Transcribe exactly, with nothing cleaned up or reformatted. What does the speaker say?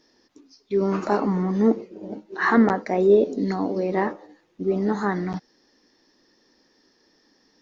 yumva umuntu ahamagaye nowela ngwino hano